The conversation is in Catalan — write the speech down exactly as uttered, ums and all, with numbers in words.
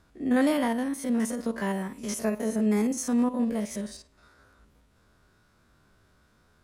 No li agrada ser massa tocada i els tractes amb nens són molt complexos.